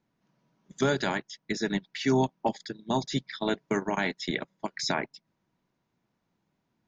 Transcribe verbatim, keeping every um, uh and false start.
Verdite is an impure, often multi-colored variety of fuchsite.